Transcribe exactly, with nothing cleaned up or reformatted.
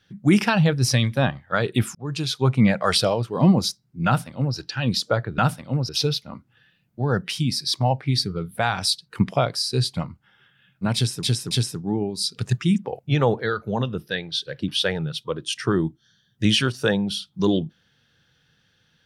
We kind of have the same thing, right? If we're just looking at ourselves, we're almost nothing, almost a tiny speck of nothing, almost a system. We're a piece, a small piece of a vast, complex system. Not just the, just the, just the rules, but the people. You know, Eric, one of the things, I keep saying this, but it's true. These are things, little